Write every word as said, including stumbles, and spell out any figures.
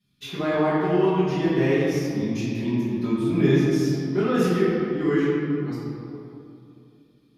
Que vai ao ar todo dia dez, vinte e trinta de todos os meses. Meu nome é Ziquer e hoje nós